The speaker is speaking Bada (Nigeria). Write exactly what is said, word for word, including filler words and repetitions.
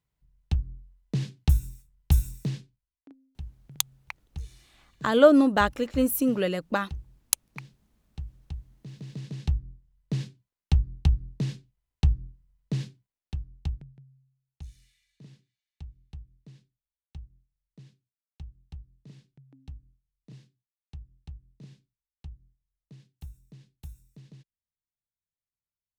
Alonu ba kliklinsi ngulelekpa.